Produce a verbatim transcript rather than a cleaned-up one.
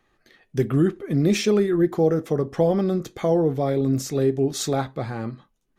The group initially recorded for the prominent power violence label Slap-A-Ham.